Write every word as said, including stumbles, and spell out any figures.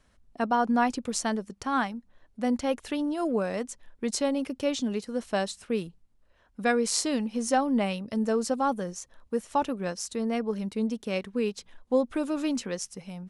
about ninety percent of the time, then take three new words, returning occasionally to the first three. Very soon his own name and those of others, with photographs to enable him to indicate which, will prove of interest to him.